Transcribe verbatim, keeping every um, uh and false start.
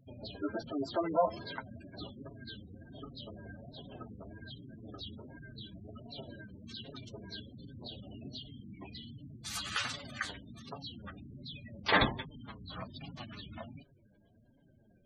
This piston is coming off.